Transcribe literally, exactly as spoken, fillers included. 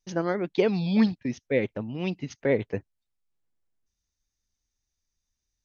da Marvel que é muito esperta, muito esperta.